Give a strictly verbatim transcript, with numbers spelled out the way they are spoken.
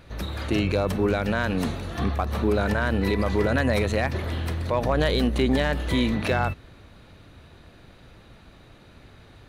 tiga bulanan, empat bulanan, lima bulanan ya guys ya. Pokoknya intinya tiga